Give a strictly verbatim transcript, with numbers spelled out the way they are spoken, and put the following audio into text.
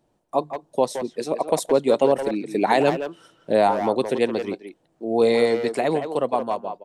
اقوى سو- اقوى سكواد يعتبر في ال- في العالم، آه، موجود في ريال مدريد، وبتلعبهم كوره بقى مع بعض.